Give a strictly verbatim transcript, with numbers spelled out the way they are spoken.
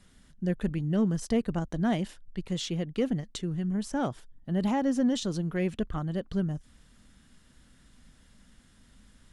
There could be no mistake about the knife, because she had given it to him herself, and had had his initials engraved upon it at Plymouth.